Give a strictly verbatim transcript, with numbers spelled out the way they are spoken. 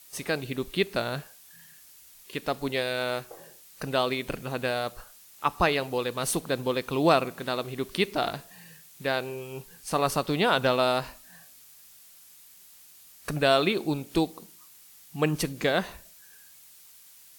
sikan di hidup kita, kita punya kendali terhadap apa yang boleh masuk dan boleh keluar ke dalam hidup kita. Dan salah satunya adalah kendali untuk mencegah